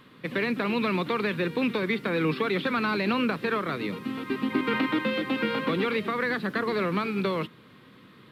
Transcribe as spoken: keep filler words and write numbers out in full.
Referente al mundo del motor desde el punto de vista del usuario semanal en Onda Cero Radio. Con Jordi Fábregas a cargo de los mandos